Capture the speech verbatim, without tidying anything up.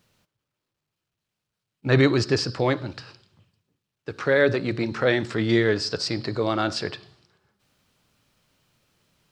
Maybe it was disappointment. The prayer that you've been praying for years that seemed to go unanswered.